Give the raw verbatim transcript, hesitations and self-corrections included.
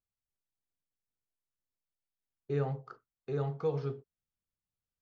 Et, en- et encore, je,